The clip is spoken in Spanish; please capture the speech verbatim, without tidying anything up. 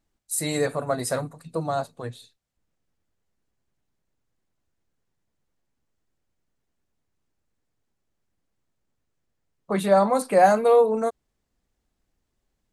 Sí, de formalizar un poquito más, pues. Pues llevamos quedando unos